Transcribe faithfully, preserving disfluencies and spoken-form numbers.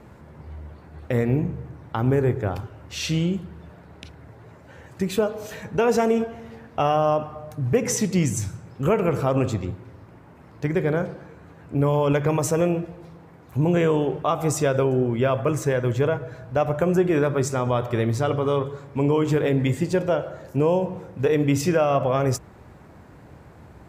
in America. She ठीक छ दगा जानी बिग सिटीज गड गड खारनो चीदी ठीक ده کنه نو لکه مثلا موږ یو افیس یادو یا بل څه یادو چیرې دا په کوم ځای کې دا په اسلام آباد کې دی مثال په تور موږ وایو چې ام بي سي چیرته نو د ام بي سي د افغانستان